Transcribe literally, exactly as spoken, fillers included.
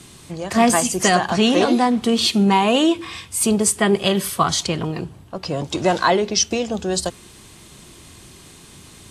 Ja, dreißigster April und dann durch Mai sind es dann elf Vorstellungen. Okay, und die werden alle gespielt und du wirst da